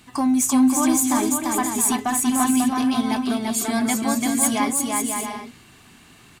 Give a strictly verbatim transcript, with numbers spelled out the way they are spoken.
Comisión Forestal participa activamente en la promoción de potencial